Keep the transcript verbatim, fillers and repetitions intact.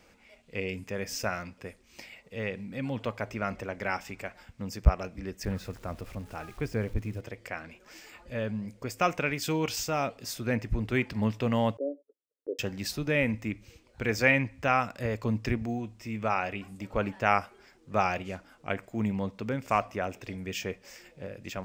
È interessante. È, è molto accattivante la grafica, non si parla di lezioni soltanto frontali. Questo è Repetita Treccani. Eh, quest'altra risorsa, studenti punto it, molto nota, c'è gli studenti, presenta eh, contributi vari, di qualità varia, alcuni molto ben fatti, altri invece eh, diciamo